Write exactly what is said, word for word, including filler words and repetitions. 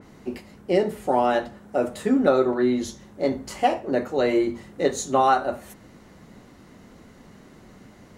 in front of two notaries, and technically it's not a